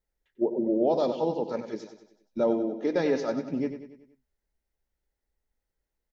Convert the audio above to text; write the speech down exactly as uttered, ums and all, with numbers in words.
و- ووضع الخطط وتنفيذها. لو كده هي ساعدتني جدا.